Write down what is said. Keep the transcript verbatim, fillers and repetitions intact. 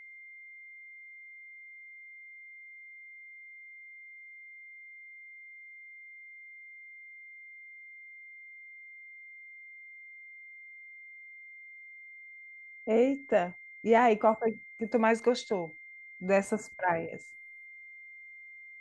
Eita! E aí, qual foi que tu mais gostou dessas praias?